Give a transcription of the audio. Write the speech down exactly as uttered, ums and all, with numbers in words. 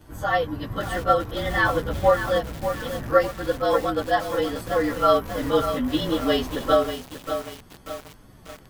site. You can put your boat in and out with the forklift. It's great for the boat. One of the best ways to store your boat and most convenient ways to boat.